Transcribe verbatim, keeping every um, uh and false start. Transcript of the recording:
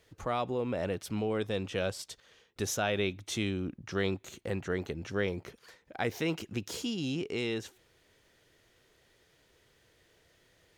problem, and it's more than just deciding to drink and drink and drink. I think the key is